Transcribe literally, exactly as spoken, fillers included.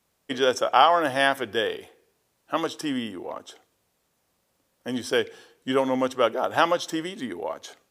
That's an hour and a half a day. How much T V do you watch? And you say, you don't know much about God. How much T V do you watch?